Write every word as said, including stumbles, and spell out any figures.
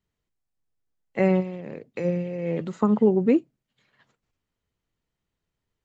é, é, do fã-clube.